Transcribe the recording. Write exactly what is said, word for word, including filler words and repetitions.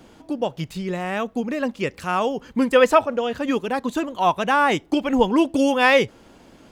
กูบอกกี่ทีแล้วกูไม่ได้รังเกียจเขามึงจะไปเช่าคอนโดให้เขาอยู่ก็ได้กูช่วยมึงออกก็ได้กูเป็นห่วงลูกกูไง